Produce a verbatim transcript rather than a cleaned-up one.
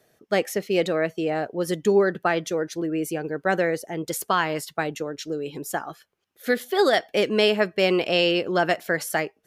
like Sophia Dorothea, was adored by George Louis's younger brothers and despised by George Louis himself. For Philip, it may have been a love at first sight